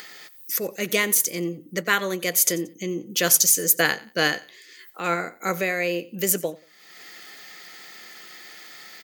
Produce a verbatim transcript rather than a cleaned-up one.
for against in the battle against in, injustices that that are are very visible.